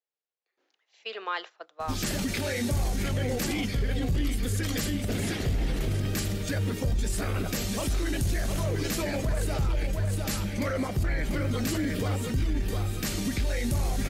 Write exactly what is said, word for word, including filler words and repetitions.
Фильм «Альфа два».